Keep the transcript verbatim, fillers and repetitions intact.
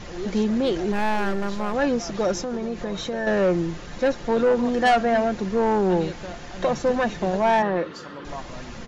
They make lah, lama. Why you got so many questions? Just follow me lah where I want to go. Talk so much for what?